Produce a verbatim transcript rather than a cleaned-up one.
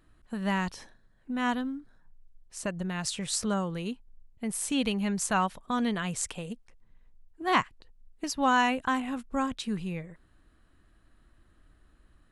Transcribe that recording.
"That, madam," said the master slowly, and seating himself on an ice cake, "that is why I have brought you here."